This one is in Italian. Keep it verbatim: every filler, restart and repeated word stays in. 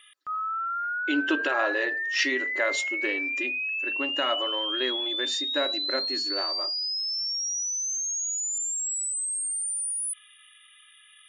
In totale, circa studenti frequentavano le università di Bratislava.